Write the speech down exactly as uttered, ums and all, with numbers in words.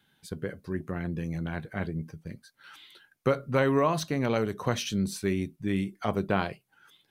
It's a bit of rebranding and add, adding to things. But they were asking a load of questions the, the other day.